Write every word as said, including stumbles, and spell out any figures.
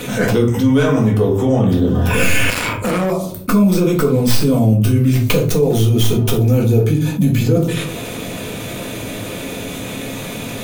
Donc nous-mêmes, on n'est pas au courant, évidemment. Alors, quand vous avez commencé en deux mille quatorze ce tournage du pilote,